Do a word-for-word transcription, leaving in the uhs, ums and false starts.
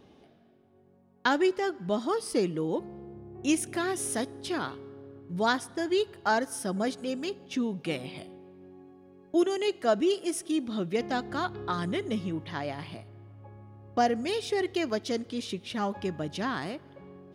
अभी तक बहुत से लोग इसका सच्चा वास्तविक अर्थ समझने में चूक गए हैं। उन्होंने कभी इसकी भव्यता का आनंद नहीं उठाया है। परमेश्वर के वचन की शिक्षाओं के बजाय